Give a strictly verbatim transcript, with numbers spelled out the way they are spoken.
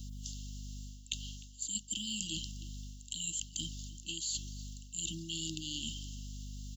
Закрыли авто из Армении.